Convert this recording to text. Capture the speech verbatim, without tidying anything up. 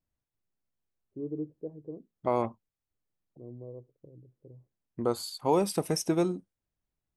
في وادي الساحل كمان؟ اه. أنا أول مرة أعرف الحوار ده بصراحة. بس هو يا اسطى فيستيفال،